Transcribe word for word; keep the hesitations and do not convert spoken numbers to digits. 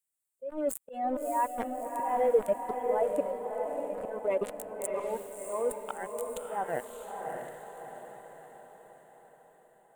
Then you stand back and look at it, and if you like it, and you're ready to roll those arms together.